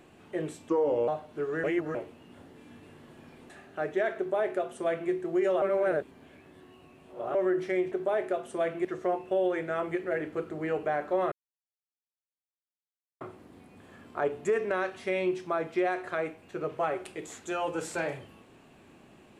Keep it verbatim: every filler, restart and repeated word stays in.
install the rear wheel. I jacked the bike up so I can get the wheel out in it. I over and changed the bike up so I can get the front pulley. Now I'm getting ready to put the wheel back on. I did not change my jack height to the bike. It's still the same.